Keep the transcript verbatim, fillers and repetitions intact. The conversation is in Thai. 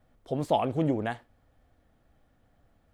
ผมสอนคุณอยู่นะ